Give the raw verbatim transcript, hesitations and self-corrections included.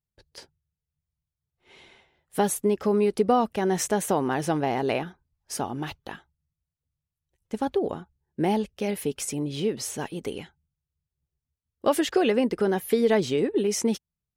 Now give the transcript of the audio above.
Fast ni kommer ju tillbaka nästa sommar som väl är, sa Märta. Det var då Melker fick sin ljusa idé. Varför skulle vi inte kunna fira jul i snick